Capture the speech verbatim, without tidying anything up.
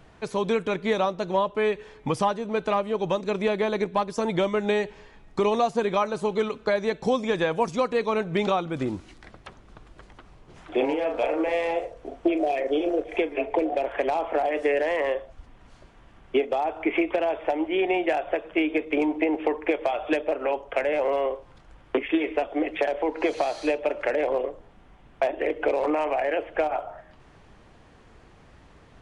Saudi Turkey Iran तक वहां पे मसाजिद में तरावियों को बंद कर दिया गया, लेकिन पाकिस्तानी गवर्नमेंट ने कोरोना से रिगार्डलेस होकर कह दिया खोल दिया जाए। What's your take on it being Alamdin? दुनिया भर में इतनी माहिरीन उसके बिल्कुल बरखिलाफ राय दे रहे हैं। ये बात किसी तरह समझी नहीं जा सकती कि तीन तीन फुट के फासले पर लोग खड़े हों, पिछली सफ में छह फुट के फासले पर खड़े हों। पहले कोरोना वायरस का